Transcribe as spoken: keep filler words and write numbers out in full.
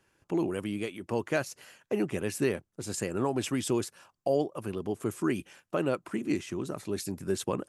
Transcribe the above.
below wherever you get your podcasts, and you'll get us there. As I say, an anonymous resource, all available for free. Find out previous shows after listening to this one